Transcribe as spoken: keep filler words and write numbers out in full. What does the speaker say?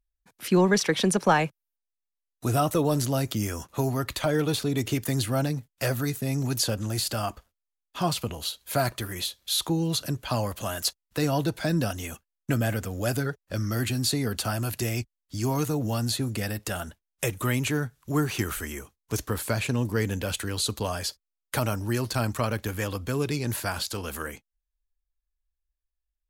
Fuel restrictions apply. Without the ones like you, who work tirelessly to keep things running, everything would suddenly stop. Hospitals, factories, schools, and power plants, they all depend on you. No matter the weather, emergency, or time of day, you're the ones who get it done. At Grainger, we're here for you with professional-grade industrial supplies. Count on real-time product availability and fast delivery.